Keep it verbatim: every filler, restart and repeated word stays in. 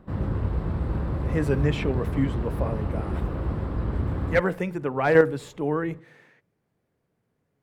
his initial refusal to follow God. You ever think that the writer of this story